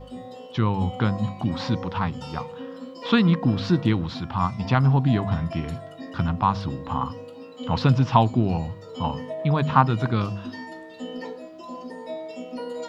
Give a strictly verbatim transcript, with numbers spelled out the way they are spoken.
就跟股市不太一样。所以你股市跌 百分之五十， 你加密货币有可能跌可能 百分之八十五， 哦，甚至超过哦，因为它的这个